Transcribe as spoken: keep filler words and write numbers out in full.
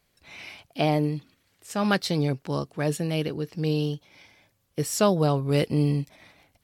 And so much in your book resonated with me. It's so well written.